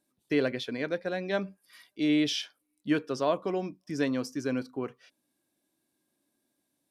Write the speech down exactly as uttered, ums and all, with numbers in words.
ténylegesen érdekel engem, és jött az alkalom, tizennyolc tizenötkor